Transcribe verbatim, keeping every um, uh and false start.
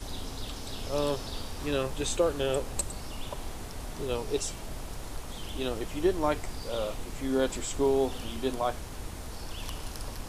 uh, you know, just starting out, you know, it's, you know, if you didn't like, uh, if you were at your school and you didn't like